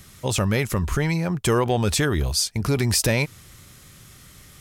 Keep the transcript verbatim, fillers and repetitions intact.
are made from premium, durable materials, including stain.